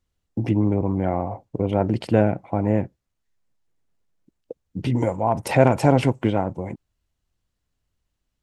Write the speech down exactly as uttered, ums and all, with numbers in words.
Bilmiyorum ya. Özellikle hani bilmiyorum abi, Terra Terra çok güzel bir oyun.